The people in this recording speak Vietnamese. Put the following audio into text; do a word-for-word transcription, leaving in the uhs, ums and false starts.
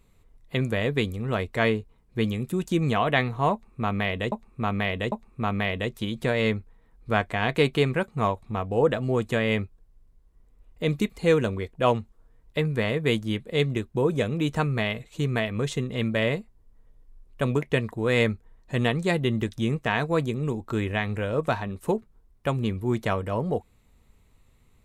Em vẽ về những loài cây, về những chú chim nhỏ đang hót mà mẹ đã mà mẹ đã mà mẹ đã chỉ cho em, và cả cây kem rất ngọt mà bố đã mua cho em. Em tiếp theo là Nguyệt Đông. Em vẽ về dịp em được bố dẫn đi thăm mẹ khi mẹ mới sinh em bé. Trong bức tranh của em, hình ảnh gia đình được diễn tả qua những nụ cười rạng rỡ và hạnh phúc trong niềm vui chào đón một